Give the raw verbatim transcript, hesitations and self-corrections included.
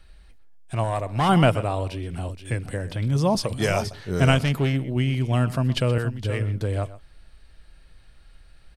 And a lot of my methodology in health, in parenting is also healthy. Yeah, yeah. And I think we, we learn from each other day in, day out.